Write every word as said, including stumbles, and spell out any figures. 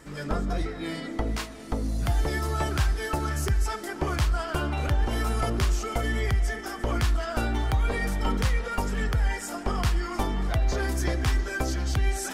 Не надоели. Ранила, ранила, сердце мне больно. Ранила душу и этим довольна. Боли внутри дождь летает со мною. Как же теперь дальше жизнь?